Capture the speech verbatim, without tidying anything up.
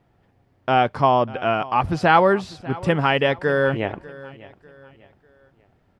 uh, called uh, Office Hours with Tim Heidecker. Yeah.